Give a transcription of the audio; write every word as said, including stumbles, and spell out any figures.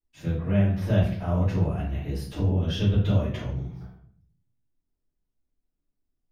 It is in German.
für Grand Theft Auto eine historische Bedeutung.